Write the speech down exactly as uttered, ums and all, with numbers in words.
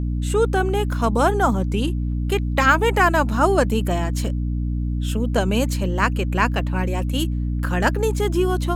શું તમને ખબર નહોતી કે ટામેટાંના ભાવ વધી ગયા છે? શું તમે છેલ્લા કેટલાક અઠવાડિયાથી ખડક નીચે જીવો છો?